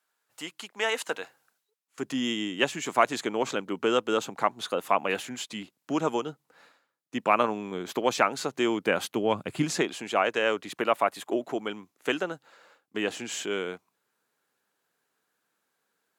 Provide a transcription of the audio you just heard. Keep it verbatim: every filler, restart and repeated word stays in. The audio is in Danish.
de ikke gik mere efter det. Fordi jeg synes jo faktisk, at Nordsjælland blev bedre og bedre, som kampen skred frem, og jeg synes, de burde have vundet. De brænder nogle store chancer. Det er jo deres store akilleshæl, synes jeg. Det er jo, de spiller faktisk OK mellem felterne. Men jeg synes, øh,